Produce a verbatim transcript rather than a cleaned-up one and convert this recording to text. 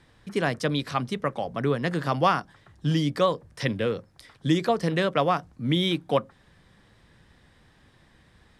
ที่ไรจะมีคำที่ประกอบมาด้วยนั่นคือคำว่า legal tender legal tender แปลว่ามีกฎ